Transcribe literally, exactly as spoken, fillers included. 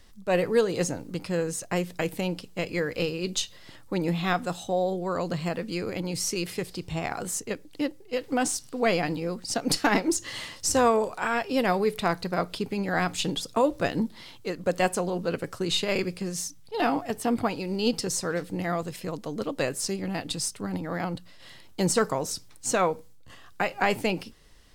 But it really isn't, because I, I think at your age, when you have the whole world ahead of you and you see fifty paths, it, it, it must weigh on you sometimes. So, uh, you know, we've talked about keeping your options open, it, but that's a little bit of a cliche because, you know, at some point you need to sort of narrow the field a little bit so you're not just running around in circles. So I, I think